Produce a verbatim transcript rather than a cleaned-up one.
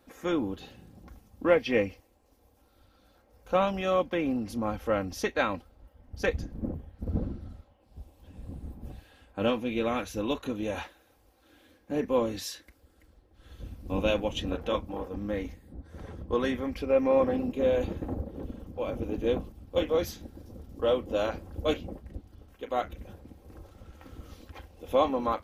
food. Reggie, calm your beans, my friend. Sit down. Sit. I don't think he likes the look of you. Hey, boys. Well, they're watching the dog more than me. We'll leave them to their morning, uh, whatever they do. Oi, boys. Road there. Oi, get back. The farmer might